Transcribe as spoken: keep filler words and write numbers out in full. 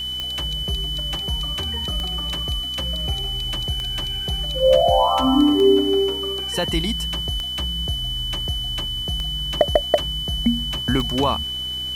Satellite. Le bois.